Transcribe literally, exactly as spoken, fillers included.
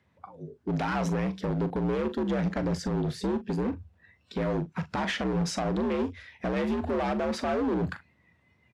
o D A S, né, que é o documento de arrecadação do Simples, né, que é a taxa mensal do M E I, ela é vinculada ao salário único.